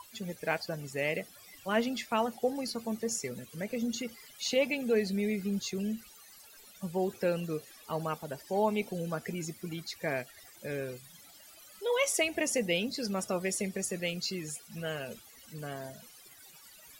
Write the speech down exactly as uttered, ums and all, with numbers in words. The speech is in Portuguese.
o retrato da miséria. Lá a gente fala como isso aconteceu, né? Como é que a gente chega em dois mil e vinte e um voltando ao mapa da fome, com uma crise política, uh, não é sem precedentes, mas talvez sem precedentes na, na,